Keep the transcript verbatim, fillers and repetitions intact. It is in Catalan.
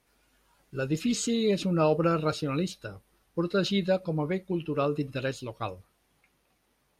L'edifici és una obra racionalista, protegida com a bé cultural d'interès local.